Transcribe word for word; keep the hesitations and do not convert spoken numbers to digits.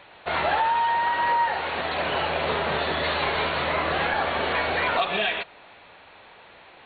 Up next.